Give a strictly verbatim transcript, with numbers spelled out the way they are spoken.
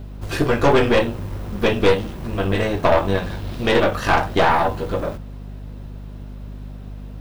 คือมันก็เว้นเว้นเว้นเว้นมันไม่ได้ต่อเนื่องไม่ได้แบบขาดยาวเกี่ยวกับแบบ